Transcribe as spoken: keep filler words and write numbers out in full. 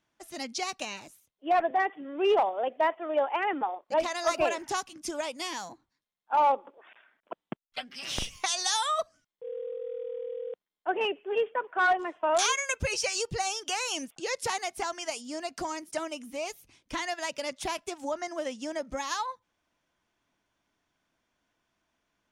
and a jackass. Yeah, but that's real. Like, that's a real animal. Like, kind of like okay. what I'm talking to right now. Oh. Hello? Okay, please stop calling my phone. I don't appreciate you playing games. You're trying to tell me that unicorns don't exist? Kind of like an attractive woman with a unibrow?